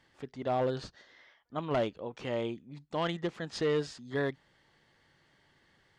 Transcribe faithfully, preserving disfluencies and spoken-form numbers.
fifty dollars. And I'm like, okay, the only difference is you're